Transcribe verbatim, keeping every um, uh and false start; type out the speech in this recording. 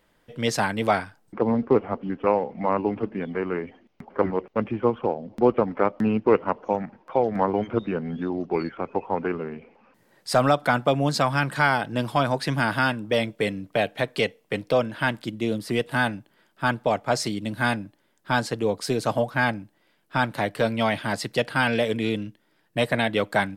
เมษายนนี่ว่ากำลังเปิดรับอยู่เจ้ามาลงทะเบียนได้เลยกำหนดวันที่ยี่สิบสองบ่จำกัดมีเปิดรับพร้อมเข้ามาลงทะเบียนอยู่บริษัทพวกเขาได้เลยสำหรับการประมูลเซาห้านค้าหนึ่งร้อยหกสิบห้าห้านแบ่งเป็นแปดแพ็คเกจเป็นต้นห้านกินดื่มสิบเอ็ดห้านห้านปลอดภาษีหนึ่งห้านห้านสะดวกซื้อสิบหกห้านห้านขายเครื่องย่อยห้าสิบเจ็ดห้านและอื่นๆในขณะเดียวกัน